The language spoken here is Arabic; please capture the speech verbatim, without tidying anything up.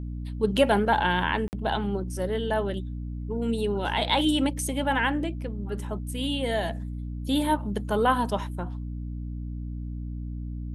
والجبن بقى عندك بقى موتزاريلا والرومي واي اي ميكس جبن عندك بتحطيه فيها بتطلعها تحفة.